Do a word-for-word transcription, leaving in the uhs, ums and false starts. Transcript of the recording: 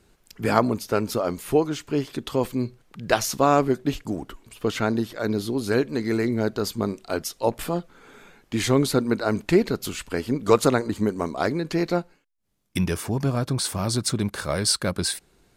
Wir haben uns dann zu einem Vorgespräch getroffen. Das war wirklich gut. Es ist wahrscheinlich eine so seltene Gelegenheit, dass man als Opfer die Chance hat, mit einem Täter zu sprechen. Gott sei Dank nicht mit meinem eigenen Täter. In der Vorbereitungsphase zu dem Kreis gab es